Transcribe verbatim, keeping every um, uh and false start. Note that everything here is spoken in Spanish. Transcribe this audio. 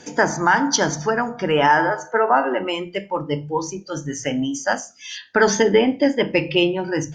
Estas manchas fueron creadas probablemente por depósitos de cenizas procedentes de pequeños restaurantes